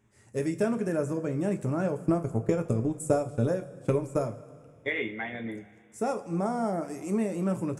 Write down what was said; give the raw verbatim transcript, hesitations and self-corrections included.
ואיתנו כדי לעזור בעניין, עיתונאי האופנה וחוקר התרבות סער שלו. שלום סער. היי, מה העניינים? סער, מה, אם, אם אנחנו נתחיל